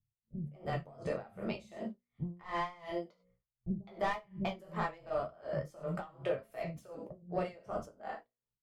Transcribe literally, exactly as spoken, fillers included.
in that positive affirmation, and that ends up having a, a sort of counter effect. So what are your thoughts on that?